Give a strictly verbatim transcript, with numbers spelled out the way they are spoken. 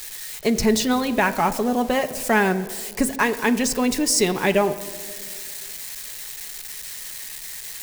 Intentionally back off a little bit from, because I'm just going to assume, I don't,